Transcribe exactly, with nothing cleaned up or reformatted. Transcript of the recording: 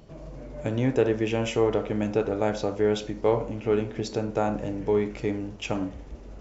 A New television Show documented The Lives of various People including Kirsten Tan and Boey Kim Cheng